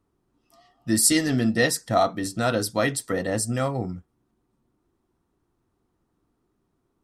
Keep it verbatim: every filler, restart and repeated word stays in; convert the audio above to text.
The Cinnamon desktop is not as widespread as GNOME.